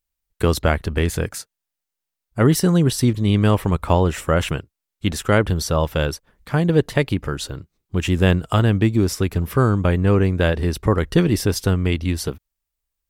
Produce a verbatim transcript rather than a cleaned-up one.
Goes back to basics. I recently received an email from a college freshman. He described himself as kind of a techie person, which he then unambiguously confirmed by noting that his productivity system made use of